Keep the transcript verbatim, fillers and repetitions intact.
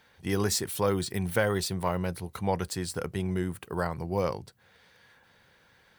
the illicit flows in various environmental commodities that are being moved around the world.